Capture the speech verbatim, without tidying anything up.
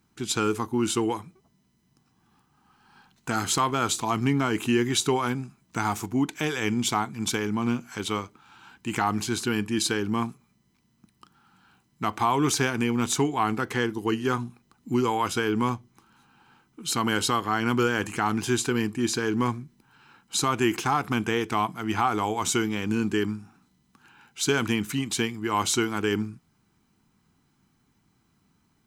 blev taget fra Guds ord. Der har så været strømninger i kirkehistorien, der har forbudt al anden sang end salmerne, altså de gamle testamentlige salmer. Når Paulus her nævner to andre kategorier ud over salmer, som jeg så regner med er de gamle testamentlige salmer, så er det et klart mandat om, at vi har lov at synge andet end dem. Selvom det er en fin ting, vi også synger dem.